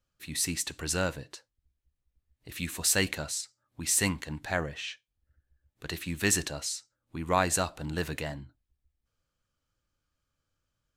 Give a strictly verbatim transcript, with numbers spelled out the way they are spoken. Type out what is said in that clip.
if you cease to preserve it. If you forsake us, we sink and perish. But if you visit us, we rise up and live again.